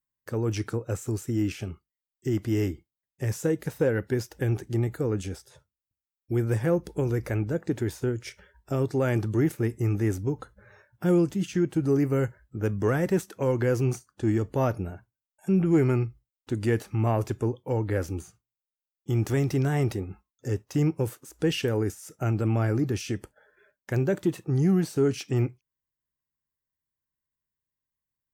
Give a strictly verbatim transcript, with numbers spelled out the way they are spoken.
Ecological Association, A P A, a psychotherapist and gynecologist. With the help of the conducted research outlined briefly in this book, I will teach you to deliver the brightest orgasms to your partner, and women to get multiple orgasms. In twenty nineteen, a team of specialists under my leadership conducted new research in